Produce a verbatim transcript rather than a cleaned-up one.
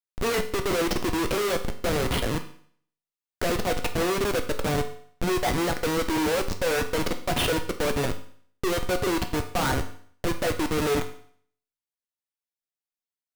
Here is the way to give you any explanation. Guns had clearly disciplined, knew that nothing would be more absurd than to question subordinates. He was looking to reply, and said he remained